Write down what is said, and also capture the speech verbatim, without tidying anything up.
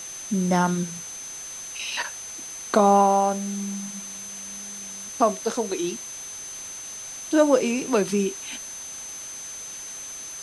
Năm. Con không, tôi không gợi ý. Tôi không gợi ý bởi vì